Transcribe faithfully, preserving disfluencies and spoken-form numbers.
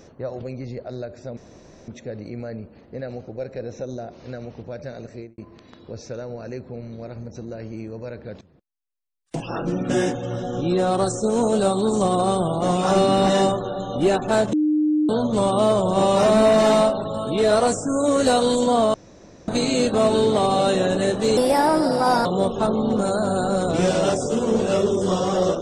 ya ubangiji Allah ka samu cika da imani. Ina muku barka da sallah, ina muku fatan alkhairi. Wassalamu alaikum wa rahmatullahi wa barakatuh. Ya Rasul Allah, ya Habib Allah, ya Rasul Allah, Habib Allah, ya Nabi Allah Muhammad, ya Rasul Allah.